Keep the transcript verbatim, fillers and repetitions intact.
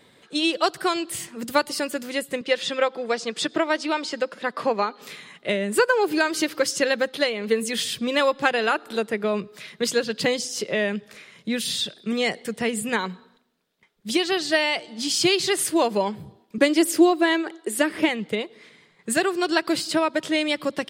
I odkąd w dwa tysiące dwudziestym pierwszym roku właśnie przeprowadziłam się do Krakowa, zadomowiłam się w kościele Betlejem, więc już minęło parę lat, dlatego myślę, że część już mnie tutaj zna. Wierzę, że dzisiejsze słowo będzie słowem zachęty, zarówno dla kościoła Betlejem jako takiego,